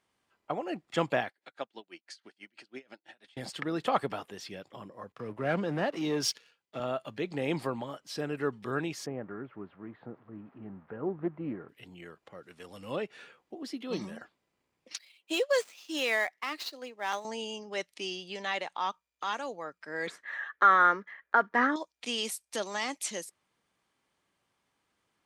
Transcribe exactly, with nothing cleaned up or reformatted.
I want to jump back a couple of weeks with you because we haven't had a chance to really talk about this yet on our program, and that is uh, a big name. Vermont Senator Bernie Sanders was recently in Belvidere in your part of Illinois. What was he doing Mhm. there? He was here actually rallying with the United Au- Auto Workers um, about the Stellantis